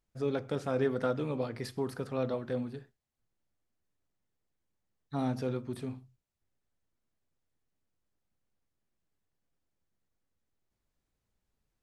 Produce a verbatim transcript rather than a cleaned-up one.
तो लगता है सारे बता दूंगा, बाकी स्पोर्ट्स का थोड़ा डाउट है मुझे। हाँ चलो पूछो।